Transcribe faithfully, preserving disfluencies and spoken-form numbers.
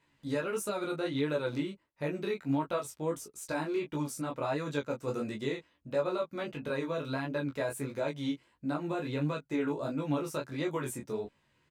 ಎರಡು ಸಾವಿರದ ಏಳರಲ್ಲಿ, Hendrick Motorsports Stanley ಟೂಲ್ಸ್ನ ಪ್ರಾಯೋಜಕತ್ವದೊಂದಿಗೆ development driver London ಕ್ಯಾಸಿಲ್ಗಾಗಿ number ಎಂಬತ್ತೇಳು ಅನ್ನು ಮರುಸಕ್ರಿಯಗೊಳಿಸಿತು.